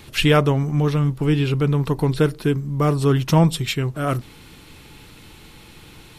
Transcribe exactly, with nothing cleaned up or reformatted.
przyjadą, możemy powiedzieć, że będą to koncerty bardzo liczących się artystów.